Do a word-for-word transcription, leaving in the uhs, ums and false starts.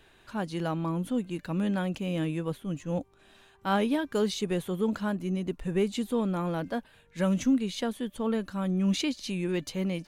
카지라 망조기 가면난케야 유바 순중 아야 걸시베 소종 칸디니디 페베지조 나라다 랑중기 샤수 촐레 칸 뇽셰치 유베 테네